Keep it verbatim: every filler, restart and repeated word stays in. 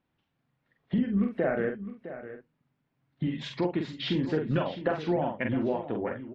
He looked at it, he struck his chin and said, "No, that's wrong," and he walked away.